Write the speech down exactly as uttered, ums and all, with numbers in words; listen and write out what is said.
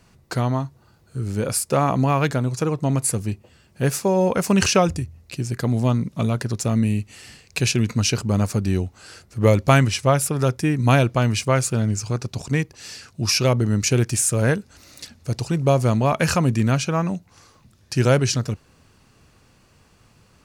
קמה ועשתה, אמרה, רגע, אני רוצה לראות מה מצבי. איפה, איפה נכשלתי? כי זה כמובן עלה כתוצאה מקשר מתמשך בענף הדיור. וב-אלפיים שבע עשרה לדעתי, מאי אלפיים שבע עשרה, אני זוכר את התוכנית, אושרה בממשלת ישראל, והתוכנית באה ואמרה, איך המדינה שלנו תיראה בשנת אלפיים.